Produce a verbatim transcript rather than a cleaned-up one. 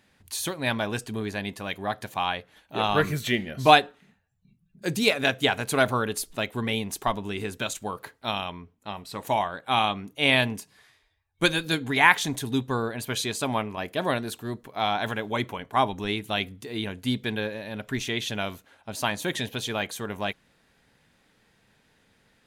certainly on my list of movies I need to like rectify. Yeah, um, Brick is genius. But uh, yeah, that yeah, that's what I've heard. It's like remains probably his best work um, um, so far. Um, and but the, the reaction to Looper, and especially as someone like everyone in this group, uh, everyone at White Point probably, like you know, deep into an appreciation of of science fiction, especially like sort of like